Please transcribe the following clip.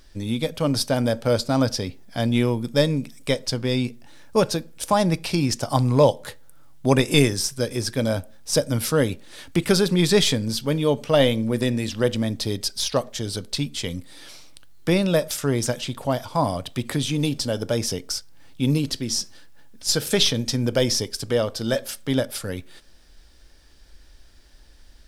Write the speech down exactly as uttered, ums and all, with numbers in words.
You get to understand their personality, and you'll then get to be, or to find the keys to unlock what it is that is going to set them free. Because as musicians, when you're playing within these regimented structures of teaching, being let free is actually quite hard, because you need to know the basics. You need to be sufficient in the basics to be able to let be let free.